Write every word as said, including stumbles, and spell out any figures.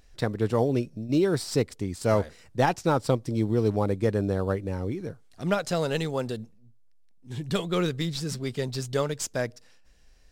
temperatures are only near sixty. So right. that's not something you really want to get in there right now either. I'm not telling anyone to don't go to the beach this weekend. Just don't expect